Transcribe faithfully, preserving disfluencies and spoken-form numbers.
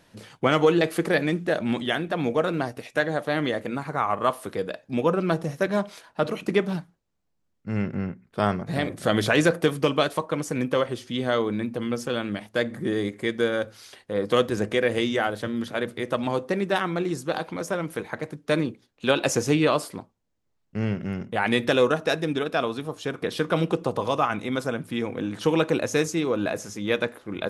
وانا بقول لك فكره ان انت م- يعني انت مجرد ما هتحتاجها، فاهم؟ يعني كأنها حاجه على الرف كده، مجرد ما هتحتاجها هتروح تجيبها. امم فاهمك، فاهم؟ ايوه. فمش عايزك تفضل بقى تفكر مثلا ان انت وحش فيها، وان انت مثلا محتاج كده آه، تقعد تذاكرها هي علشان مش عارف ايه. طب ما هو التاني ده عمال يسبقك مثلا في الحاجات التانية اللي هو الاساسيه اصلا. امم يعني انت لو رحت تقدم دلوقتي على وظيفه في شركه، الشركه ممكن تتغاضى عن ايه مثلا فيهم؟ شغلك الاساسي ولا اساسياتك